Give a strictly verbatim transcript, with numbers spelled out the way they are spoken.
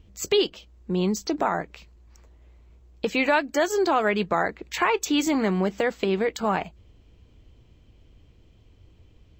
Speak means to bark. If your dog doesn't already bark, try teasing them with their favorite toy.